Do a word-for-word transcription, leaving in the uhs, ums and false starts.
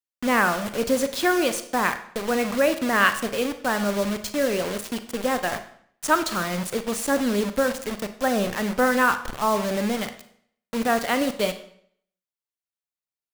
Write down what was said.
Now, it is a curious fact that when a great mass of inflammable material is heaped together, sometimes it will suddenly burst into flame and burn up all in a minute, without anything